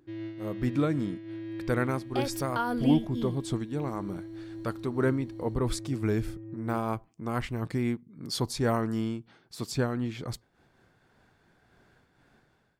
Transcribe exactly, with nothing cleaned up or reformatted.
bydlení, které nás bude stát půlku toho, co vyděláme, tak to bude mít obrovský vliv na náš nějaký sociální, sociální aspekt.